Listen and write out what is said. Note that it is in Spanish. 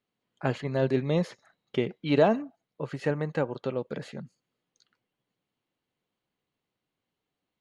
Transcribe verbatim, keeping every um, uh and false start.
al final del mes que Irán oficialmente abortó la operación.